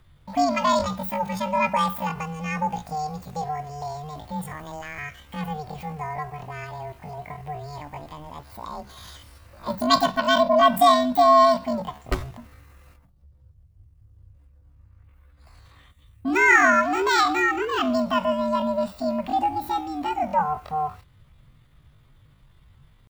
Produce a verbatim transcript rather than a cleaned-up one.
Qui magari mentre stavo facendo la quest l'abbandonavo perché mi chiudevo nelle, che ne so, nella casa di Grifondoro a guardare quello di Corvo Nero, poi dipende da chi sei, e ti metti a parlare con la gente, quindi per appunto. No, non è, no, non è ambientato negli anni del film, credo che sia ambientato dopo.